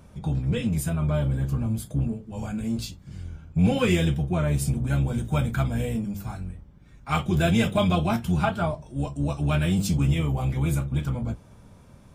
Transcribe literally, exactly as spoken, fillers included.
iko mengi sana ambayo yameletwa na msukumo wa wananchi. Moi alipokuwa rais, ndugu yangu, alikuwa ni kama yeye ni mfalme. Hakudhania kwamba watu hata wa, wa, wananchi wenyewe wangeweza kuleta mabadiliko.